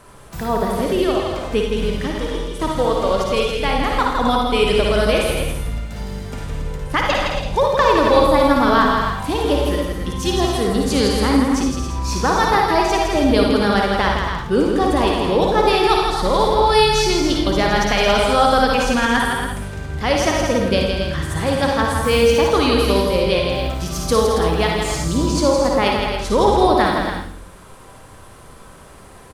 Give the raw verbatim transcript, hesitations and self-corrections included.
顔を出せるようできる限りサポートをしていきたいなと思っているところです。さて、今回の防災ママは先月いちがつにじゅうさんにち柴又帝釈天で行われた文化財防火デーの消防演習にお邪魔した様子をお届けします。帝釈天で火災が発生したという想定で自治町会や市民消火隊、消防団、